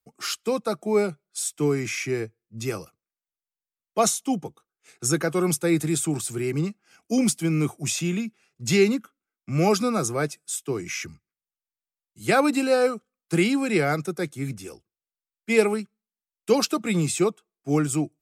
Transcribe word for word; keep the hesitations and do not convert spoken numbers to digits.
что такое стоящее дело? Поступок, за которым стоит ресурс времени, умственных усилий, денег, можно назвать стоящим. Я выделяю три варианта таких дел. Первый – то, что принесет пользу